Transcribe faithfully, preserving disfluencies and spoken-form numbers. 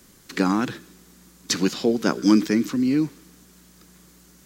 God to withhold that one thing from you,